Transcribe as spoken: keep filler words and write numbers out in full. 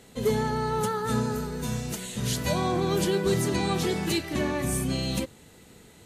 Да, что же, быть может, прекраснее.